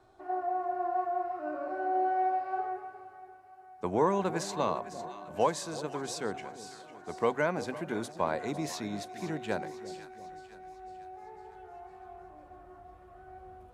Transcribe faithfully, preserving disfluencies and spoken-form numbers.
The World of Islam, Voices of the Resurgence. The program is introduced by A B C's Peter Jennings.